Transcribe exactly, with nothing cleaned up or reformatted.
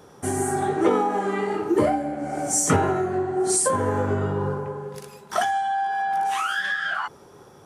So, so.